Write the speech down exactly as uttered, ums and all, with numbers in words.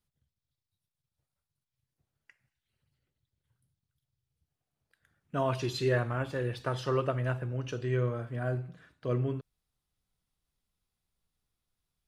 No, sí, sí, además el estar solo también hace mucho, tío. Al final todo el mundo